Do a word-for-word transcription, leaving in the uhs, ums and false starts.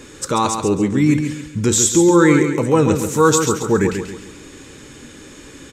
Gospel, we read the story of one of the first recorded